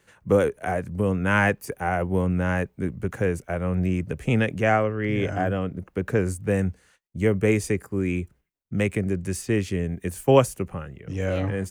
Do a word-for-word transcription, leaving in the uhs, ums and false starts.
but I will not, I will not, because I don't need the peanut gallery. Yeah. I don't, because then you're basically making the decision. It's forced upon you. Yeah. And